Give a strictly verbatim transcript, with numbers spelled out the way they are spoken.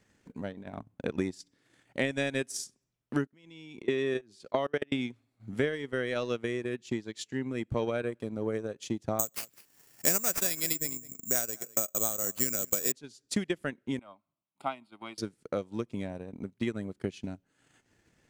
right now, at least. And then it's, Rukmini is already very, very elevated. She's extremely poetic in the way that she talks. And I'm not saying anything bad about Arjuna, but it's just two different, you know, kinds of ways of, of looking at it and of dealing with Krishna.